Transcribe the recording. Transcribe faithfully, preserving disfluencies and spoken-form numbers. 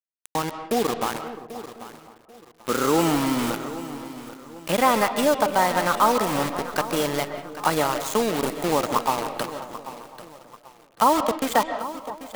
Urban. Brum. Eräänä iltapäivänä auringonpukkatielle ajaa suuri kuorma-auto. Auto pysähtyy